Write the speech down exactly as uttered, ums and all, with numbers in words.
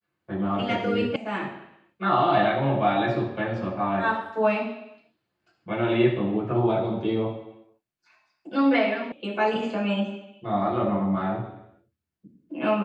Y la tuviste esa. No, era como para darle suspenso, ¿sabes? Ah, pues. Bueno, Liz, fue un gusto jugar contigo. No, hombre, no. Qué paliza me dice. No, lo normal. No.